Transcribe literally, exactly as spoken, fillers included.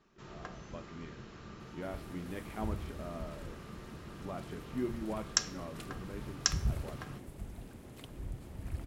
uh, Buccaneers. You asked me, Nick, how much uh, last year? Few of you watched, you know, this information. I've watched it.